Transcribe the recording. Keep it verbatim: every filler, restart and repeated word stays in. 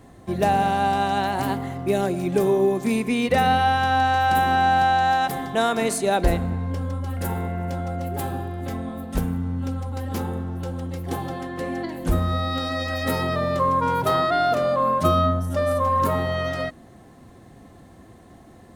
La bien ilo vivida na mesiame